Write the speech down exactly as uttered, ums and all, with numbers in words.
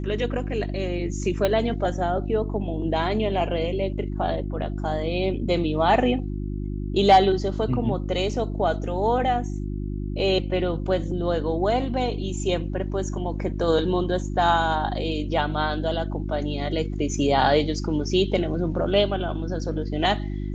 yo creo que eh, sí fue el año pasado que hubo como un daño en la red eléctrica de por acá de, de mi barrio, y la luz se fue uh-huh. como tres o cuatro horas, eh, pero pues luego vuelve, y siempre pues como que todo el mundo está eh, llamando a la compañía de electricidad, ellos como sí, tenemos un problema, lo vamos a solucionar,